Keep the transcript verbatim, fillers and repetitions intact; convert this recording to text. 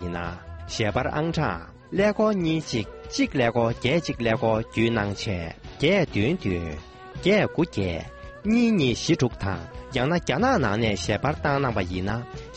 이나 셰바르 앙차 레고 니식 직레고 제직레고 주낭체 제드윈드 제구제 니니 시죽탕 양나 자나나네 셰바르 땅나바이나